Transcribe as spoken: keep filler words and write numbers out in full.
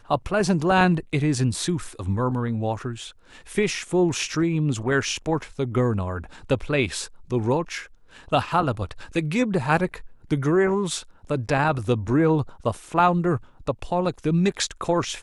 A pleasant land it is in sooth of murmuring waters, fish-full streams where sport the gurnard, the plaice, the roach, the halibut, the gibbed haddock, the grills, the dab, the brill, the flounder, the pollock, the mixed coarse